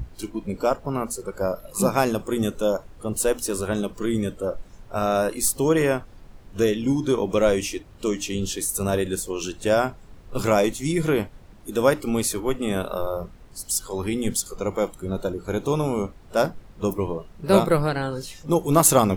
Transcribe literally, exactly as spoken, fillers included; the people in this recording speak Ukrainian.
трикутник Карпмана. Це така загально прийнята концепція, загально прийнята е, історія, де люди, обираючи той чи інший сценарій для свого життя, грають в ігри. І давайте ми сьогодні е, з психологинею, психотерапевткою Наталією Харитоновою, та? Доброго. Доброго да? раночку. Ну, у нас ранок.